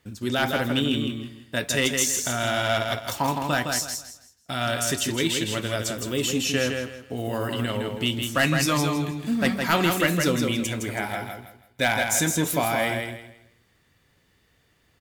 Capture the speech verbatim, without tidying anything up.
We laugh at a meme that takes uh, a complex uh, situation, whether that's a relationship or, you know, being friend zoned. Mm-hmm. Like, how many friend zone memes have we had that simplify